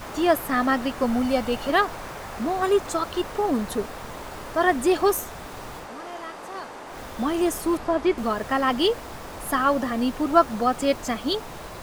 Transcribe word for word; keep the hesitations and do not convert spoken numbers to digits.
वित्तीय सामग्रीको मूल्य देखेर म अलि चकित पो हुन्छु। तर जे होस्, मलाई लाग्छ मैले सुसज्जित घरका लागि सावधानीपूर्वक बजेट चाहिँ